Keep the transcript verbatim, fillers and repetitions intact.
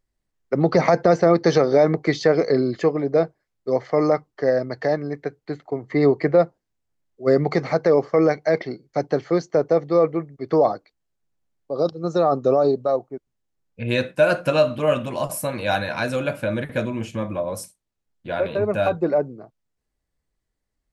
ممكن حتى مثلا وانت شغال ممكن الشغل, الشغل ده يوفر لك آه، مكان اللي انت تسكن فيه وكده. وممكن حتى يوفر لك اكل، فانت الفلوس تلات آلاف دولار دول بتوعك، بغض النظر عن ضرايب بقى وكده. هي ال تلات آلاف دولار دول اصلا، يعني عايز اقول لك في امريكا دول مش مبلغ اصلا. ده يعني تقريبا انت الحد الادنى.